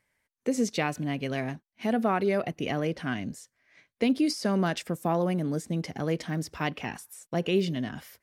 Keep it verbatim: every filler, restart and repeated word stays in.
This is Jasmine Aguilera, head of audio at the L A Times. Thank you so much for following and listening to L A Times podcasts, like Asian Enough.